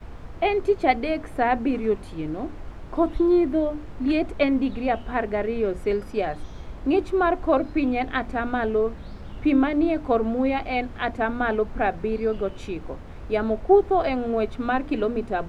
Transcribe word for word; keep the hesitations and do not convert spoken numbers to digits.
En tich adek saa abiriyo otieno, koth nyidho, liet en digri apar gariyo Celsius, ng'ich mar kor piny en atamalo, pi manie kor muya en atamalo prabiriyo gochiko, yamo kutho e ng'wech mar kilomita